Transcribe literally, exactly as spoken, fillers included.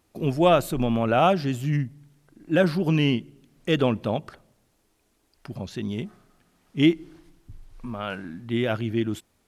On voit à ce moment-là, Jésus, la journée, est dans le temple pour enseigner, et ben, est arrivé le